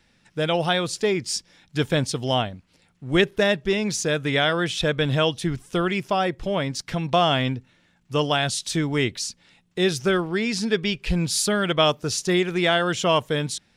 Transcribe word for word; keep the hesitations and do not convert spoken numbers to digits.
than Ohio State's defensive line. With that being said, the Irish have been held to thirty-five points combined the last two weeks. Is there reason to be concerned about the state of the Irish offense